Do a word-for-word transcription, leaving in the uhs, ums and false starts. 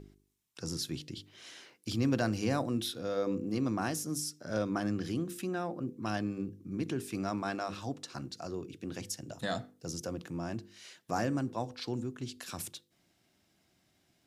Das ist wichtig. Ich nehme dann her und äh, nehme meistens äh, meinen Ringfinger und meinen Mittelfinger meiner Haupthand. Also ich bin Rechtshänder. Ja. Das ist damit gemeint. Weil man braucht schon wirklich Kraft.